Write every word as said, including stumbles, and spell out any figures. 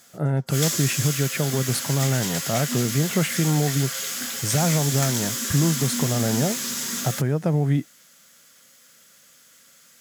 Toyoty, jeśli chodzi o ciągłe doskonalenie, tak? Większość firm mówi zarządzanie plus doskonalenie, a Toyota mówi